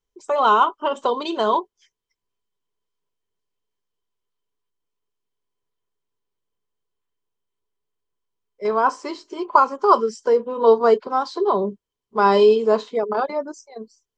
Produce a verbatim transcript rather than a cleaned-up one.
Sei lá, eu sou um meninão. Eu assisti quase todos. Teve um novo aí que eu não acho, não. Mas achei a maioria dos filmes.